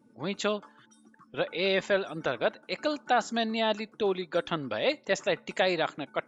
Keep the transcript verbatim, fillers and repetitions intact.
घुइँचो र AFL अन्तर्गत एकल तास्मानियाली टोली गठन भए त्यसलाई टिकाइराख्न